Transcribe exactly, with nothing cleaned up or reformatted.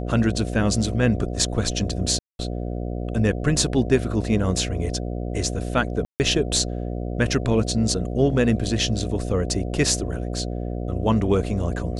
Hundreds of thousands of men put this question to themselves, and their principal difficulty in answering it is the fact that bishops, metropolitans, and all men in positions of authority kiss the relics and wonder-working icons.